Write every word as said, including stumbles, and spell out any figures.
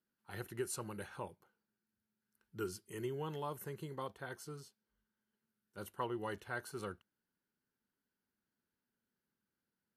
I have to get someone to help. Does anyone love thinking about taxes? That's probably why taxes are